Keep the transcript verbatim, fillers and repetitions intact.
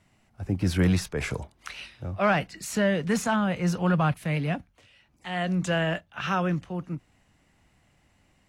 I think is really special. Yeah. All right. So this hour is all about failure and uh, how important